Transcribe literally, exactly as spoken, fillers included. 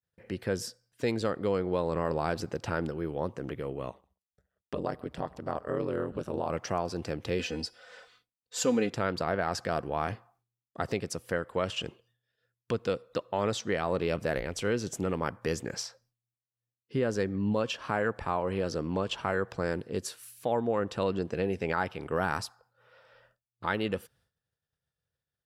because things aren't going well in our lives at the time that we want them to go well. But like we talked about earlier, with a lot of trials and temptations, so many times I've asked God why. I think it's a fair question. But the, the honest reality of that answer is it's none of my business. He has a much higher power. He has a much higher plan. It's far more intelligent than anything I can grasp. I need to